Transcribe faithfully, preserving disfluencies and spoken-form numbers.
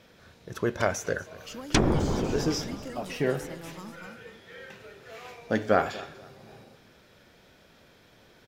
It's way past there. So this is up here, like that.